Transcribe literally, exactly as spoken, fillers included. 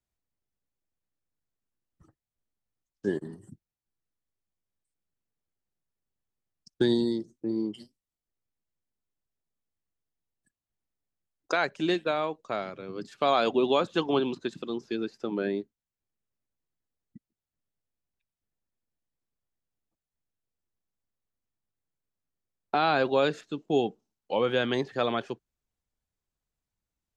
Sim, sim, sim. Cara, que legal, cara. Vou te falar, eu, eu gosto de algumas músicas francesas também. Ah, eu gosto, pô, obviamente aquela mais